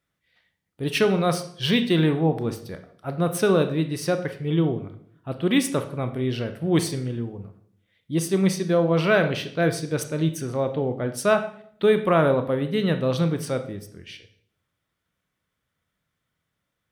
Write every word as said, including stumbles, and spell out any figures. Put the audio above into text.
Причем у нас жителей в области одна целая две десятых миллиона, а туристов к нам приезжает восемь миллионов. Если мы себя уважаем и считаем себя столицей Золотого кольца, то и правила поведения должны быть соответствующие.